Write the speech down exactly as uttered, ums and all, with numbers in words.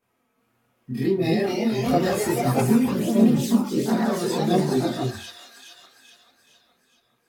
Grimmer est traversé par deux conditions internationales de nappage.